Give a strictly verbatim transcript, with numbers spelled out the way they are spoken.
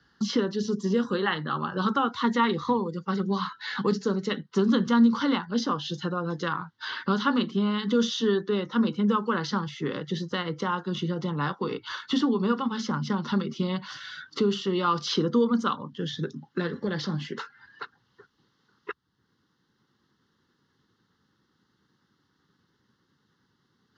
去了就是直接回来，你知道吧？然后到他家以后，我就发现哇，我就走了整整整将近快两个小时才到他家。然后他每天就是对他每天都要过来上学，就是在家跟学校这样来回，就是我没有办法想象他每天就是要起得多么早，就是来过来上学。